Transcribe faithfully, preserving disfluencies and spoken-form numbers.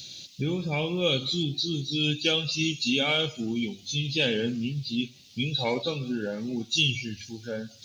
刘朝鄂，字质之，江西吉安府永兴县人，民籍，明朝政治人物、进士出身。